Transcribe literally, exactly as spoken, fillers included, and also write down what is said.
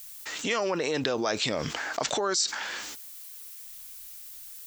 You don't want to end up like him. Of course,